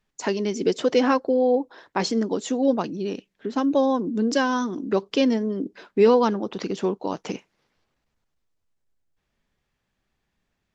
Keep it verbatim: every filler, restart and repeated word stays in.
자기네 집에 초대하고 맛있는 거 주고 막 이래. 그래서 한번 문장 몇 개는 외워가는 것도 되게 좋을 것 같아.